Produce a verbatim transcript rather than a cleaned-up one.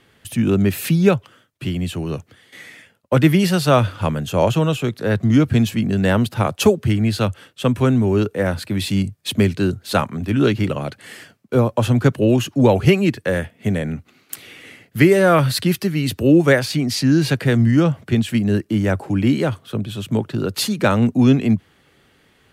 styret med fire penishoveder. Og det viser sig, har man så også undersøgt, at myrepindsvinet nærmest har to peniser, som på en måde er, skal vi sige, smeltet sammen. Det lyder ikke helt ret. Og som kan bruges uafhængigt af hinanden. Ved at skiftevis bruge hver sin side, så kan myrepindsvinet ejakulere, som det så smukt hedder, ti gange uden en